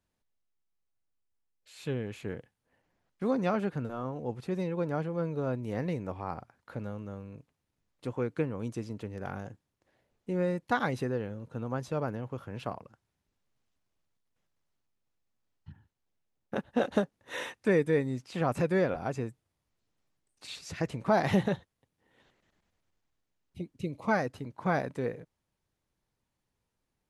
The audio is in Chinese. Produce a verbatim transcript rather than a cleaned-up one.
是是。如果你要是可能，我不确定，如果你要是问个年龄的话，可能能就会更容易接近正确答案，因为大一些的人可能玩七巧板的人会很少了。对对，你至少猜对了，而且还挺快，挺挺快，挺快。对，